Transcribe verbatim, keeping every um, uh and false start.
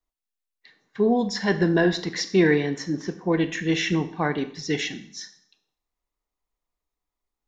Foulds had the most experience and supported traditional party positions.